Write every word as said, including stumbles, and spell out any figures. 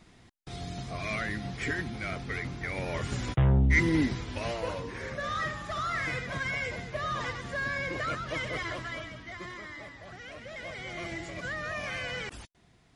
I'm kidnapping your e-ball. Not sorry, please! Not sorry! Don't kidnap my dad! Please!